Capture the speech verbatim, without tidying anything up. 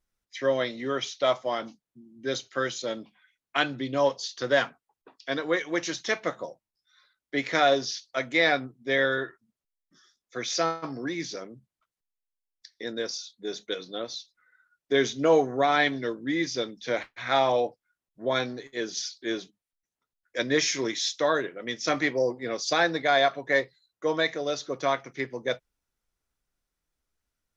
throwing your stuff on this person unbeknownst to them, and it, which is typical, because again, they're, for some reason in this this business, there's no rhyme nor reason to how one is is initially started. I mean, some people, you know, sign the guy up, okay, go make a list, go talk to people, get